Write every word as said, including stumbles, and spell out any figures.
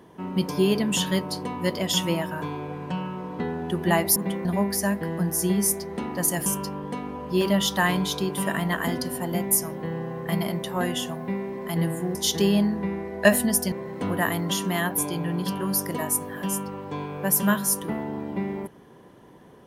Mit jedem Schritt wird er schwerer. Du bleibst im Rucksack und siehst, dass er ist. Jeder Stein steht für eine alte Verletzung, eine Enttäuschung, eine Wut. Stehen, öffnest den oder einen Schmerz, den du nicht losgelassen hast. Was machst du?